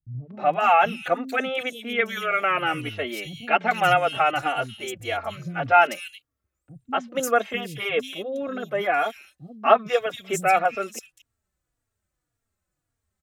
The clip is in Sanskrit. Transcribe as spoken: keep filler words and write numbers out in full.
भवान् कम्पनी वित्तीयविवरणानां विषये कथम् अनवधानः अस्ति इति अहं न जाने। अस्मिन् वर्षे ते पूर्णतया अव्यवस्थिताः सन्ति।